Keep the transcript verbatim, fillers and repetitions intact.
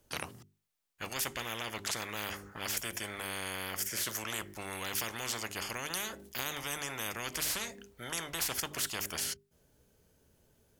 Εγώ θα επαναλάβω ξανά αυτή, την, αυτή τη συμβουλή που εφαρμόζω εδώ και χρόνια. Αν δεν είναι ερώτηση, μην πεις αυτό που σκέφτεσαι.